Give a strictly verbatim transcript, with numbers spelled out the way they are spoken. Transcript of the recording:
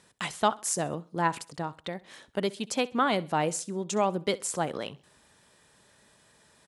"I thought so," laughed the doctor, "but if you take my advice, you will draw the bit slightly."